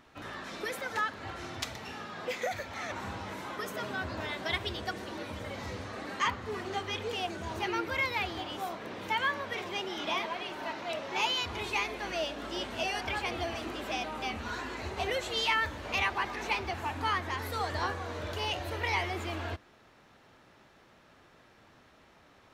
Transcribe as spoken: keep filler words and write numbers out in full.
Questo vlog questo vlog non è ancora finito qui, appunto perché siamo ancora da Iris. Stavamo per venire, lei è trecentoventi e io trecentoventisette e Lucia era quattrocento e qualcosa, solo che suo fratello è svenuto.